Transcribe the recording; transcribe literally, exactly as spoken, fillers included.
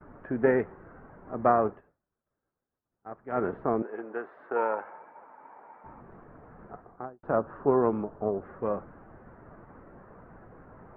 today about Afghanistan in this uh, I S A F forum of uh,